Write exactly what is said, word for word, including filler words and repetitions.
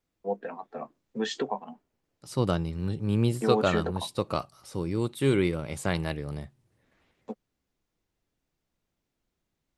思ってなかったら。虫とかかな。そうだね。むミミズとかの幼虫とか。虫とか、そう、幼虫類は餌になるよね。